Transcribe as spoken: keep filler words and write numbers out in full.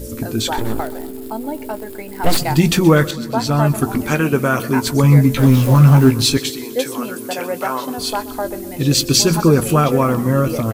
Look at this carbon. Unlike other greenhouse gases, D two X is designed for competitive athletes weighing between one hundred sixty and two hundred ten pounds. It is specifically a flat water marathon.